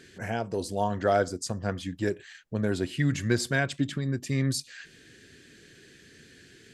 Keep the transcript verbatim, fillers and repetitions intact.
have those long drives that sometimes you get when there's a huge mismatch between the teams.